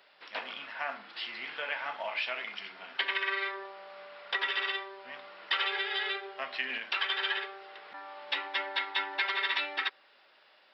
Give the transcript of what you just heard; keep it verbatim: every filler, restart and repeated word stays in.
یعنی این هم تریل داره هم آرشه رو اینجوری داره، هم تریل